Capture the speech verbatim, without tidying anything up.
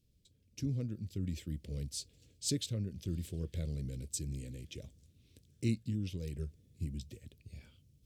two hundred thirty-three points, six hundred thirty-four penalty minutes in the N H L. Eight years later, he was dead. Yeah.